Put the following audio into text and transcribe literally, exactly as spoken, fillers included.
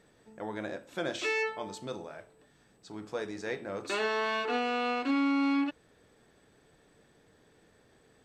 and we're going to finish on this middle leg. So we play these eight notes.